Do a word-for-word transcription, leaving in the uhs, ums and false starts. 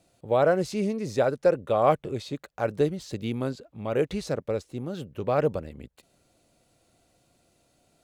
وارانسی ہٕنٛدۍ زیادٕ تر گھاٹ ٲسِکھ اردٲہِمہِ صٔدی منٛز مرٲٹھۍ سرپرستی منٛز دُبارٕ بنٲومٕتۍ۔